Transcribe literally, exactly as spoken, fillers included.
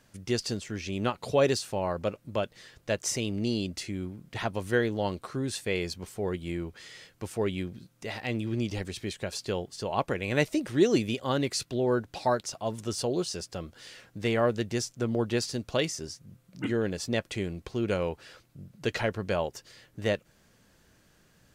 distance regime, not quite as far, but but that same need to have a very long cruise phase before you before you and you need to have your spacecraft still still operating. And I think really the unexplored parts of the solar system, they are the dis, the more distant places, Uranus, Neptune, Pluto, the Kuiper Belt, that